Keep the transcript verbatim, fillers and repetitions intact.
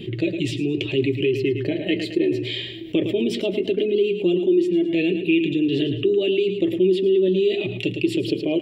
का smooth high refresh rate का experience. Performance काफ़ी तगड़ी मिलेगी। Qualcomm Snapdragon eight generation to वाली परफॉर्मेंस मिलने वाली है अब तक की सबसे पावर